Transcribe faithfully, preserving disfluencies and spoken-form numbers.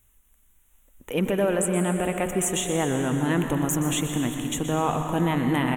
Én például az ilyen embereket biztos, hogy jelölöm, ha nem tudom azonosítani, hogy kicsoda, akkor nem, ne